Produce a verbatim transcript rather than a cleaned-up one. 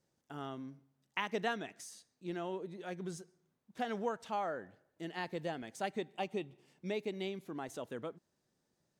Um, academics, you know, I was kind of worked hard in academics. I could I could make a name for myself there, but